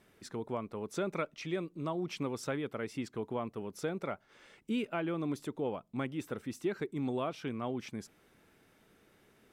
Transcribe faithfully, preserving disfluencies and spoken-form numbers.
Российского квантового центра, член научного совета Российского квантового центра, и Алена Мостюкова, магистр физтеха и младший научный